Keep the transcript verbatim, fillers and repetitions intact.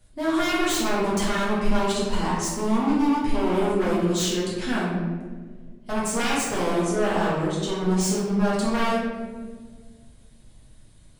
Now, however short the time appears to pass, the end of the period of waiting is sure to come, and its last days or hours generally seem to melt away.